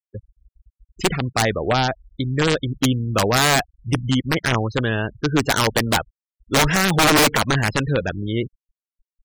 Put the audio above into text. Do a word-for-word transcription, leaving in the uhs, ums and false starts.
ที่ทำไปแบบว่าอินเนอร์อินอินแบบว่าดิบๆไม่เอาใช่ไหมก็คือจะเอาเป็นแบบร้องไห้โฮเลยกลับมาหาฉันเถอะแบบนี้